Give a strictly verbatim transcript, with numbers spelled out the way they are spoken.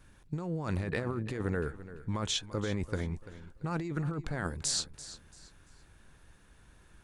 No one had ever given her much of anything, not even her parents.